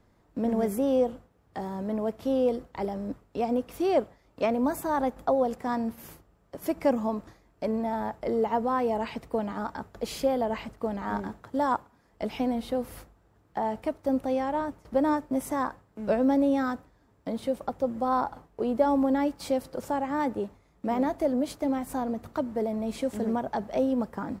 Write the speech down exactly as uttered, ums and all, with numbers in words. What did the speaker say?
من وزير من وكيل على يعني كثير. يعني ما صارت أول كان فكرهم إن العباية راح تكون عائق، الشيلة راح تكون عائق، لا الحين نشوف كابتن طيارات بنات نساء وعمانيات، نشوف أطباء ويداوموا نايت شيفت وصار عادي. معناته المجتمع صار متقبل إنه يشوف المرأة بأي مكان.